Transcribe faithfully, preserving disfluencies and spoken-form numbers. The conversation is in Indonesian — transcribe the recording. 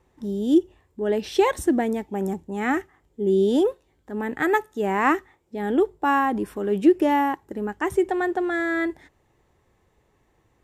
boleh share sebanyak-banyaknya link teman anak ya. Jangan lupa di follow juga. Terima kasih teman-teman.